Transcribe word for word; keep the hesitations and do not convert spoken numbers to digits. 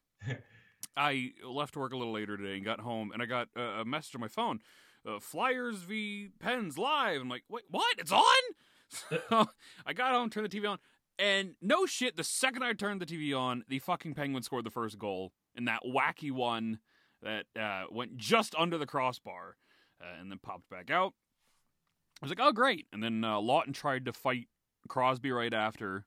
I left work a little later today and got home, and I got uh, a message on my phone. Uh, Flyers v. Pens live. I'm like, wait, what? It's on? So I got home, turned the T V on, and no shit, the second I turned the T V on, the fucking Penguins scored the first goal in that wacky one that uh, went just under the crossbar uh, and then popped back out. I was like, oh, great. And then uh, Lawton tried to fight Crosby right after,